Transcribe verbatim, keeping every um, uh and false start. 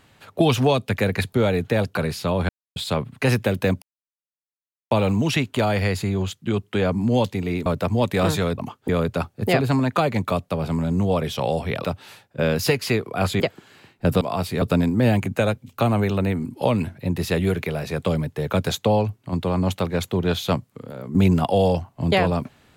Kuusi vuotta kerkesi pyöriä telkkarissa ohjelmassa. Käsiteltiin paljon musiikkiaiheisia juttuja, muotiliioita, muotiasioita, mm. joita. Että se oli semmoinen kaiken kattava semmoinen nuoriso-ohjelma. Seksiasioita ja asioita, niin meidänkin täällä kanavilla niin on entisiä jyrkiläisiä toimittajia. Kate Stoll on tuolla Nostalgia-studiossa, Minna O on yeah. tuolla